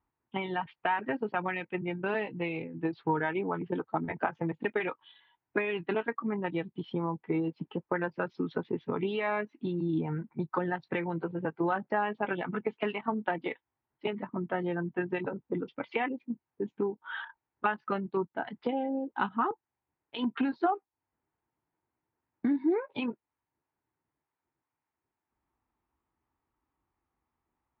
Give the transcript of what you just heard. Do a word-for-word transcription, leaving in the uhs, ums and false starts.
en las tardes, o sea, bueno, dependiendo de, de, de su horario, igual y se lo cambia cada semestre, pero, pero yo te lo recomendaría hartísimo que sí que fueras a sus asesorías y, em, y con las preguntas, o sea, tú vas ya desarrollando, porque es que él deja un taller, sí, él deja un taller antes de los, de los parciales, entonces tú vas con tu taller, ajá, e incluso, ujú, in-